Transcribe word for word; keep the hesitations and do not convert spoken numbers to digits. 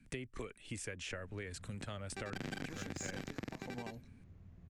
Stay put, he said sharply as Quintana started to turn his head.